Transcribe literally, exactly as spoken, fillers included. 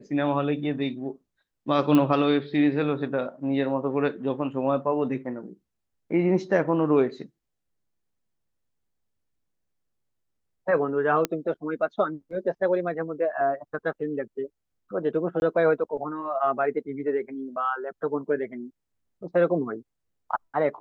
Cinema হলে গিয়ে দেখবো, বা কোনো ভালো ওয়েব সিরিজ হলো সেটা নিজের মতো করে যখন সময় পাবো দেখে নেবো। এই জিনিসটা এখনো রয়েছে। হ্যাঁ বন্ধু, যা হোক তুমি তো সময় পাচ্ছ, আমিও চেষ্টা করি মাঝে মধ্যে আহ, একটা একটা ফিল্ম দেখতে। তো যেটুকু সুযোগ পাই হয়তো কখনো আহ, বাড়িতে টিভিতে দেখেনি বা ল্যাপটপ অন করে দেখেনি, তো সেরকম হয়। আর